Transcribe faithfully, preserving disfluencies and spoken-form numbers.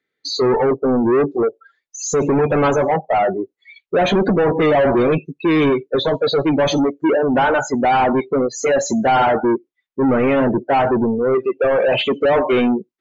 ou com um grupo, se sente muito mais à vontade. Eu acho muito bom ter alguém, porque eu sou uma pessoa que gosta muito de andar na cidade, conhecer a cidade, de manhã, de tarde, de noite. Então, eu acho que ter alguém